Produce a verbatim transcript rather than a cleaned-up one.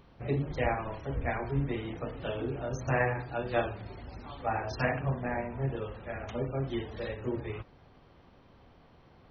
Kính chào tất cả quý vị Phật tử ở xa, ở gần, và sáng hôm nay mới được mới có dịp về tu viện.